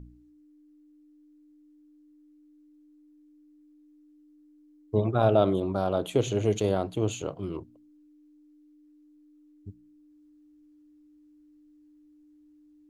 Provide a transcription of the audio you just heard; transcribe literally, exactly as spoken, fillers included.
明白了，明白了，确实是这样，就是嗯。